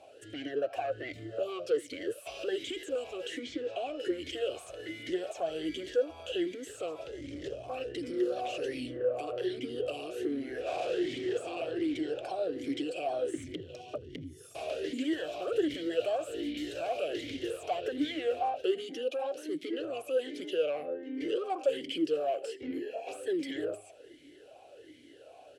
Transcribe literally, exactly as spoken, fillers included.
Better apartment. Well, just is. My kids love nutrition and great taste. That's why I give them Candace Soap. Practically luxury. The A D A food. See A D dot com for details. Yeah, everything like us. Target. Stop in here. A D D drops with the new easy applicator. No one can do it. Sometimes.